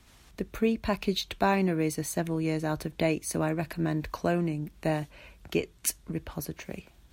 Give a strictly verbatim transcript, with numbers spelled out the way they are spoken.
The pre-packaged binaries are several years out of date, so I recommend cloning their Git repository.